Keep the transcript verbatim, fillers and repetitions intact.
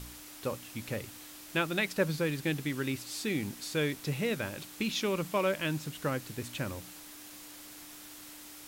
dot U K. Now, the next episode is going to be released soon, so to hear that, be sure to follow and subscribe to this channel.